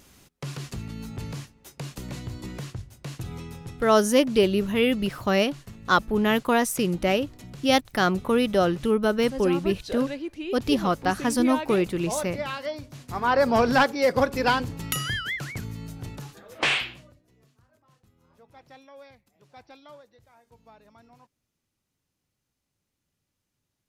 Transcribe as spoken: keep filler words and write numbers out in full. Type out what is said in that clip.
Project ডেলিভাৰীৰ বিষয়ে আপোনাৰ কৰা চিন্তাই ইয়াত কাম কৰি দলটোৰ বাবে পৰিৱেশটো অতি হতাশাজনক কৰি তুলিছে।